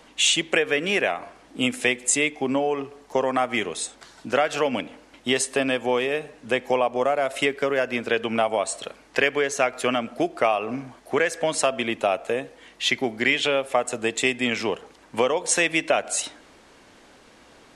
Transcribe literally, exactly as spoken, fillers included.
și prevenirea infecției cu noul coronavirus. Dragi români, este nevoie de colaborarea fiecăruia dintre dumneavoastră. Trebuie să acționăm cu calm, cu responsabilitate și cu grijă față de cei din jur. Vă rog să evitați